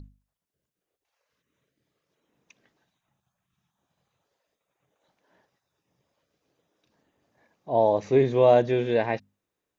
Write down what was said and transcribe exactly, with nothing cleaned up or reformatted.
哦，所以说就是还